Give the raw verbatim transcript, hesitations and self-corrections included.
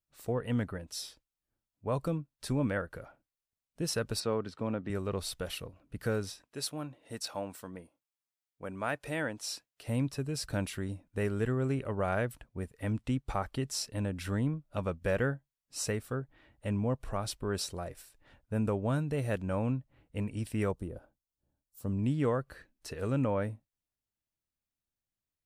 for immigrants. Welcome to America. This episode is going to be a little special because this one hits home for me. When my parents came to this country, they literally arrived with empty pockets and a dream of a better, safer, and more prosperous life than the one they had known in Ethiopia. From New York to Illinois,